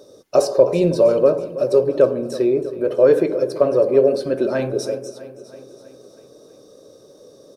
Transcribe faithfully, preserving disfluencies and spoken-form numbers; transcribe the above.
Ascorbinsäure, also Vitamin C, wird häufig als Konservierungsmittel eingesetzt.